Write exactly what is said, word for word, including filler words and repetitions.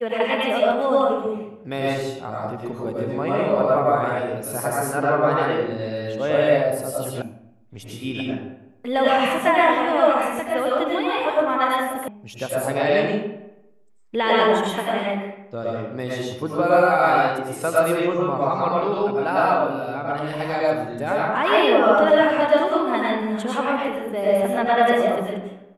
والحاجات دي اه. ماشي، هحط كوبايتين ميه واربع معالق، بس حاسس ان اربع معالق شويه صلصه شكلها مش تقيله. لو حسيتك على حاجه وحسيتك زودت الميه حط معلقه سكر. مش تحصل حاجه يعني؟ لا لا مش حاجه. طيب ماشي. المفروض بقى الصلصه دي المفروض محمر توم قبلها ولا اعمل اي حاجه في البتاع؟ ايوه قلت لك حط توم، هنشوفها بقى سمنه بلدي او زبده.